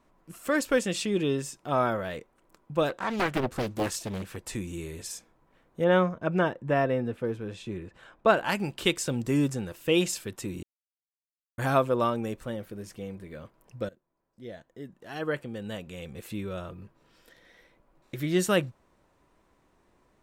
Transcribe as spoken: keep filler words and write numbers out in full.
first-person shooters are alright, but I'm not gonna play Destiny for two years. You know, I'm not that into first-person shooters, but I can kick some dudes in the face for two years, or however long they plan for this game to go. But yeah, it, I recommend that game if you um if you just like